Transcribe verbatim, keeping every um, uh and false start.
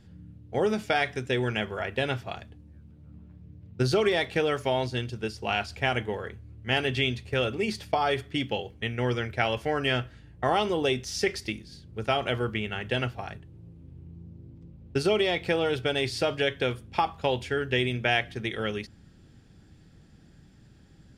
or the fact that they were never identified. The Zodiac Killer falls into this last category, managing to kill at least five people in Northern California around the late sixties without ever being identified. The Zodiac Killer has been a subject of pop culture dating back to the early